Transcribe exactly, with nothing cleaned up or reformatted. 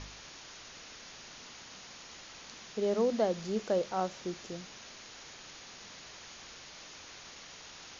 природа дикой африки